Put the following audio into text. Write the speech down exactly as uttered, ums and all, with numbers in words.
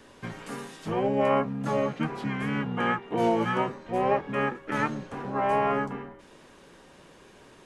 So I'm not a teammate or your partner in crime.